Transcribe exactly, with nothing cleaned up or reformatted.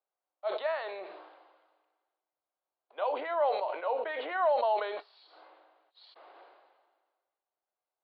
Again, no hero, mo no big hero moments.